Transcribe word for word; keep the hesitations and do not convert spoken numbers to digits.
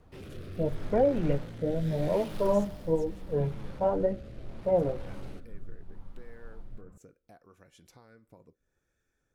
The predilector may also hold a solid belly. A very big bear, birds that at refreshing time follow the